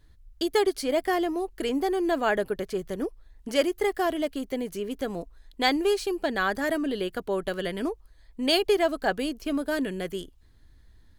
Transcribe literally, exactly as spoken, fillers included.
ఇతడు చిరకాలము క్రిందనున్న వాడగుటచేతను జరిత్రకారుల కీతని జీవితము నన్వేషింప నాధారములు లేకపోవుటవలనను నేటిరవు కభేద్యముగా నున్నది.